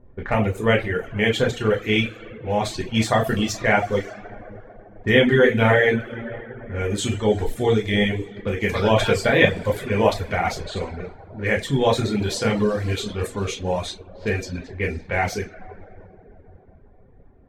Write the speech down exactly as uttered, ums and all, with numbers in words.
the common thread here. Manchester at eight, lost to East Hartford, East Catholic. Danbury at nine. Uh, this would go before the game, but again, they lost at yeah, they lost to Bassett. So they had two losses in December, and this is their first loss since. And it's again Bassett.